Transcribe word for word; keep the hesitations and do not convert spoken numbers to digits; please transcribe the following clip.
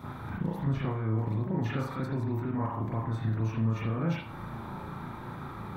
Ну, сначала я его разобрал. Сейчас хотелось бы ремарку по относительно того, что мы вчера раньше.